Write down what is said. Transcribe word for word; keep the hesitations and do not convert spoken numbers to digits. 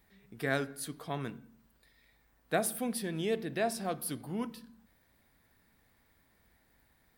Geld zu kommen. Das funktionierte deshalb so gut,